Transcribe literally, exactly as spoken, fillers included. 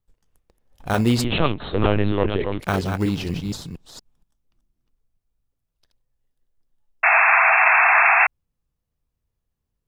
and these chunks are known in logic as regions.